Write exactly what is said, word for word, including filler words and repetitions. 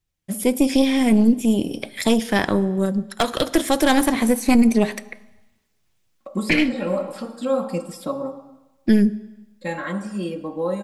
حسيتي فيها ان انتي خايفة او أك- اكتر فترة مثلا حسيتي فيها ان انتي لوحدك؟ بصي، اكتر وق- فتره كانت الثوره. امم. كان عندي بابايا